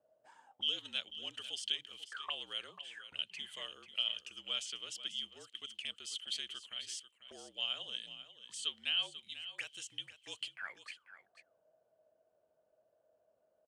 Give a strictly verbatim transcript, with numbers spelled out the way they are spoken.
live in that wonderful state of Colorado, not too far uh, to the west of us, but you worked with Campus Crusade for Christ for a while, and so now you've got this new book out.